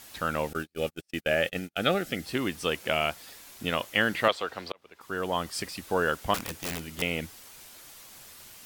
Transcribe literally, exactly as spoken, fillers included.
turnovers. You love to see that. And another thing, too, is like, uh, you know, Aaron Tressler comes up with a career-long sixty-four yard punt at the end of the game.